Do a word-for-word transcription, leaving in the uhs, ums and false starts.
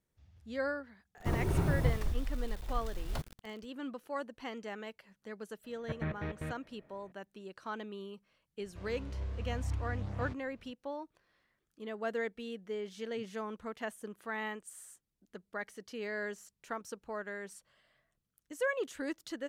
You're an expert in income inequality, and even before the pandemic, there was a feeling among some people that the economy is rigged against or- ordinary people. You know, whether it be the Gilets jaunes protests in France, the Brexiteers, Trump supporters. Is there any truth to this